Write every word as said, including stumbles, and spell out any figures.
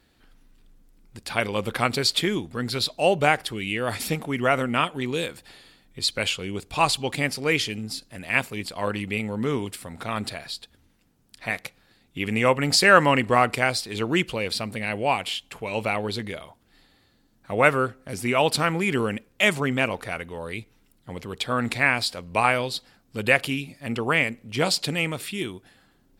The title of the contest, too, brings us all back to a year I think we'd rather not relive, especially with possible cancellations and athletes already being removed from contest. Heck, even the opening ceremony broadcast is a replay of something I watched twelve hours ago. However, as the all-time leader in every medal category, and with the return cast of Biles, Ledecky, and Durant, just to name a few,